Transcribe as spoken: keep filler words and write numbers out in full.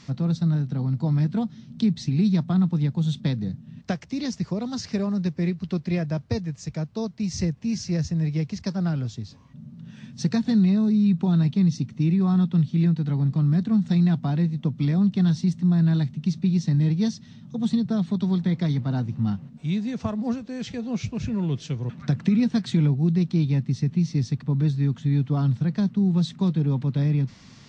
Τώρα σε ένα τετραγωνικό μέτρο και υψηλή για πάνω από διακόσιες πέντε. Τα κτίρια στη χώρα μας χρεώνονται περίπου το τριάντα πέντε τοις εκατό της ετήσιας ενεργειακής κατανάλωσης. Σε κάθε νέο ή υποανακαίνιση κτίριο άνω των χιλίων τετραγωνικών μέτρων θα είναι απαραίτητο πλέον και ένα σύστημα εναλλακτικής πηγής ενέργειας, όπως είναι τα φωτοβολταϊκά για παράδειγμα. Ήδη εφαρμόζεται σχεδόν στο σύνολο της Ευρώπης. Τα κτίρια θα αξιολογούνται και για τις ετήσιες εκπομπές διοξιδίου του άνθρακα, του βασικότερου από τα αέρια